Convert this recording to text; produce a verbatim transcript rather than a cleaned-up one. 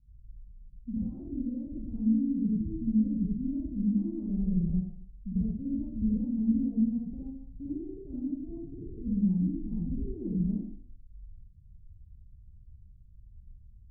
बाह्र निकलेआ ते सामने दी रुट्टी खंदे दिक्खियै किन्ना माड़ा लगदा ऐ। बच्चे दा पूरा ढंग लैने आस्तै उ'नेंगी कम अज कम इक बुनियादी छत्त ते लोड़दा ऐ।